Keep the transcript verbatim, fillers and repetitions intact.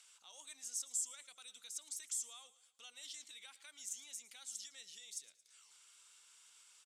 A Organização Sueca para a Educação Sexual planeja entregar camisinhas em casos de emergência.